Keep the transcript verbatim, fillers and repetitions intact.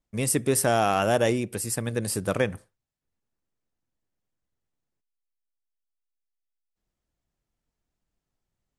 Bien se empieza a dar ahí precisamente en ese terreno.